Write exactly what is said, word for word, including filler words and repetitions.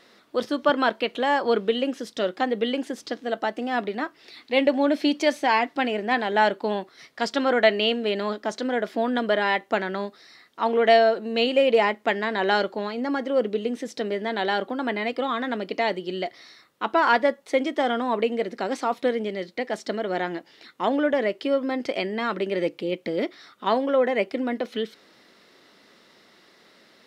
ஒரு சூப்பர் மார்க்கெட்டில் ஒரு பில்லிங் சிஸ்டம் இருக்குது. அந்த பில்லிங் சிஸ்டத்தில் பார்த்தீங்க அப்படின்னா ரெண்டு மூணு ஃபீச்சர்ஸ் ஆட் பண்ணியிருந்தால் நல்லாயிருக்கும். கஸ்டமரோட நேம் வேணும், கஸ்டமரோட ஃபோன் நம்பரை ஆட் பண்ணணும், அவங்களோட மெயில் ஐடி ஆட் பண்ணால் நல்லாயிருக்கும். இந்த மாதிரி ஒரு பில்லிங் சிஸ்டம் இருந்தால் நல்லாயிருக்கும் நம்ம நினைக்கிறோம். ஆனால் நம்மக்கிட்ட அது இல்லை. அப்போ அதை செஞ்சு தரணும் அப்படிங்கிறதுக்காக சாஃப்ட்வேர் இன்ஜினியர்கிட்ட கஸ்டமர் வராங்க. அவங்களோட ரெக்யூர்மெண்ட் என்ன அப்படிங்கிறத கேட்டு அவங்களோட ரெக்யூர்மெண்ட்டை ஃபில்